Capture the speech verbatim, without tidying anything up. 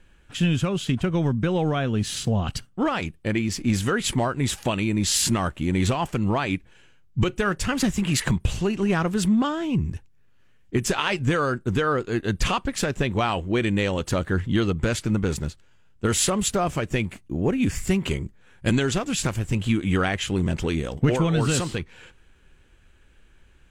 Fox News host, he took over Bill O'Reilly's slot. Right, and he's he's very smart, and he's funny, and he's snarky, and he's often right, but there are times I think he's completely out of his mind. It's I there are there are uh, topics I think, wow, way to nail it, Tucker. You're the best in the business. There's some stuff I think, what are you thinking? And there's other stuff I think you you're actually mentally ill. Which or, one is or this? Something.